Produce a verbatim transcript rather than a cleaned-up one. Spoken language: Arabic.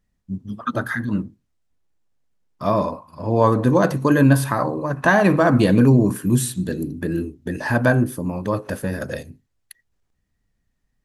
برضك حاجة. اه، هو دلوقتي كل الناس حقوا انت عارف بقى بيعملوا فلوس بال... بال... بالهبل في موضوع التفاهة ده يعني.